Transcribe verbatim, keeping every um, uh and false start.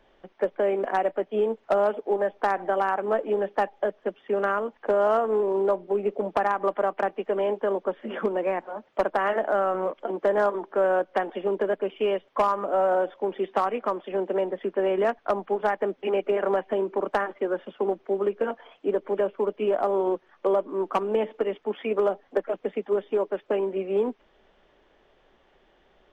que estem ara patint és un estat d'alarma i un estat excepcional que no vull dir comparable, però pràcticament a el que seria una guerra. Per tant, eh, entenem que tant la Junta de Caixers com eh, el consistori, com l'Ajuntament de Ciutadella, han posat en primer terme la importància de la salut pública i de poder sortir el, la, com més pres possible d'aquesta situació que estem vivint.